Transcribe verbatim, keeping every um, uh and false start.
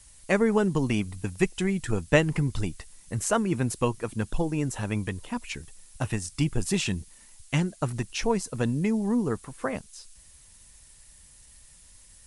Everyone believed the victory to have been complete, and some even spoke of Napoleon's having been captured, of his deposition, and of the choice of a new ruler for France.